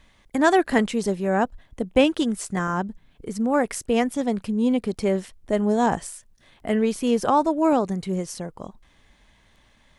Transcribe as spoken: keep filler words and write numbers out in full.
In other countries of Europe, the banking snob is more expansive and communicative than with us, and receives all the world into his circle.